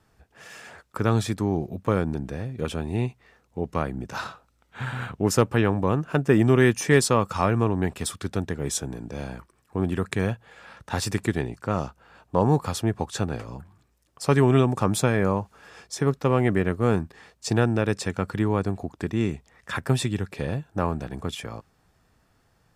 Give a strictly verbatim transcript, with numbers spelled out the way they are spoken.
그 당시도 오빠였는데 여전히 오빠입니다. 오사팔영 번 한때 이 노래에 취해서 가을만 오면 계속 듣던 때가 있었는데 오늘 이렇게 다시 듣게 되니까 너무 가슴이 벅차네요. 서디 오늘 너무 감사해요. 새벽다방의 매력은 지난날에 제가 그리워하던 곡들이 가끔씩 이렇게 나온다는 거죠.